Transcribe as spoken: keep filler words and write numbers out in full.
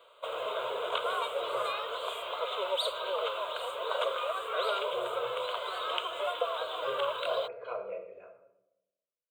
ข่าวใหญ่อยู่แล้ว